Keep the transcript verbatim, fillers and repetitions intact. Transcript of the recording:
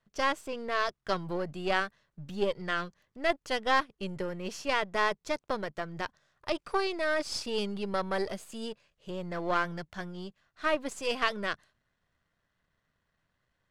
ꯃꯆꯥꯁꯤꯡꯅ ꯀꯝꯕꯣꯗꯤꯌꯥ, ꯚꯤꯌꯦꯠꯅꯥꯝ ꯅꯠꯇ꯭ꯔꯒ ꯏꯟꯗꯣꯅꯦꯁꯤꯌꯥꯗ ꯆꯠꯄ ꯃꯇꯝꯗ ꯑꯩꯈꯣꯏꯅ ꯁꯦꯟꯒꯤ ꯃꯃꯜ ꯑꯁꯤ ꯍꯦꯟꯅ ꯋꯥꯡꯅ ꯐꯪꯢ ꯍꯥꯏꯕꯁꯤ ꯑꯩꯍꯥꯛꯅ